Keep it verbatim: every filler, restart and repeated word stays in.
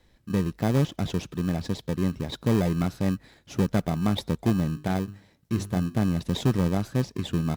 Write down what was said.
dedicados a sus primeras experiencias con la imagen, su etapa más documental, instantáneas de sus rodajes y su imagen